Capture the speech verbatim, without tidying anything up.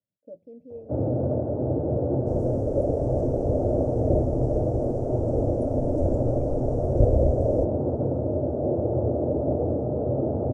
可偏偏